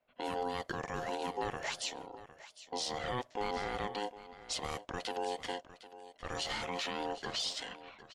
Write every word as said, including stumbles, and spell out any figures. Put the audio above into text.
Miluje korohy jednorožců. Zahádne národy, své protivníky rozhrožují kostě.